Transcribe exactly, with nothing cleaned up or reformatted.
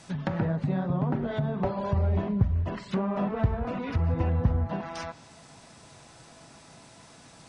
Hacia dónde voy, suave.